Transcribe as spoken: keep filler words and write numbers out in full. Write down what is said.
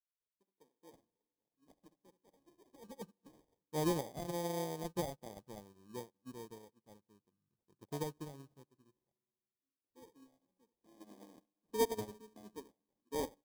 まあでも、あの、松原さんはプランでいろいろ行かれてると思うんですけど、ここが一番印象的ですか？そうですね。仕事の